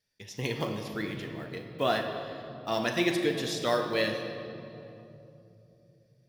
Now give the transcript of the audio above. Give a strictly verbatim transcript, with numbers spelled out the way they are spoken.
Biggest name on this free agent market, but, um, I think it's good to start with